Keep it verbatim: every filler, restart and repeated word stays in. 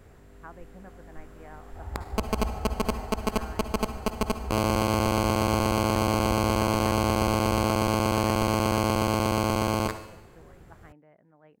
how they came up with an idea of the story behind it in the late